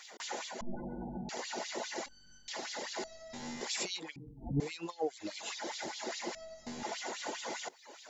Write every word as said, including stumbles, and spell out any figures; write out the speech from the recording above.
Фильм «Виновный».